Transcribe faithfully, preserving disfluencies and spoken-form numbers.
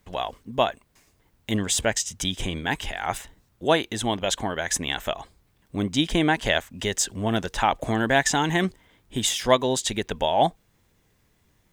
well. But in respects to D K Metcalf, White is one of the best cornerbacks in the N F L. When D K Metcalf gets one of the top cornerbacks on him, he struggles to get the ball.